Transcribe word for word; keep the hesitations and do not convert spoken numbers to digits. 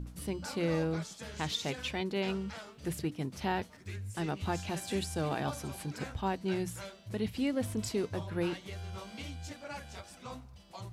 listening to Hashtag Trending, This Week in Tech. I'm a podcaster, so I also listen to Pod News. But if you listen to a great